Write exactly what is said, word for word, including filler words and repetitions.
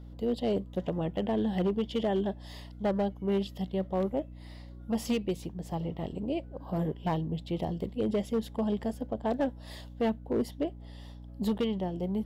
तो चाहे तो टमाटर डालना, हरी मिर्ची डालना, नमक, मिर्च, धनिया पाउडर, बस ये बेसिक मसाले डालेंगे और लाल मिर्ची डाल देनी है। जैसे उसको हल्का सा पकाना, फिर आपको इसमें जुकीनी डाल देनी।